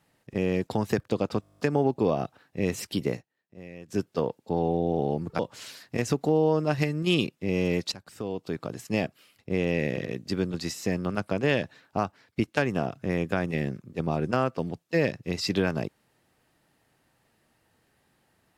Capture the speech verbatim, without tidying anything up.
えー、コンセプトがとっても僕は、えー、好きで、えー、ずっとこう向かう、えー、そこら辺に、えー、着想というかですね、えー、自分の実践の中であぴったりな、えー、概念でもあるなと思って、えー、知る占い